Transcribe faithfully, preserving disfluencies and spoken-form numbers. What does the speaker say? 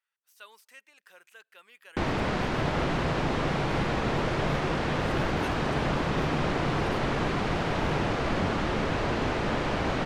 संस्थेतील खर्च कमी करणे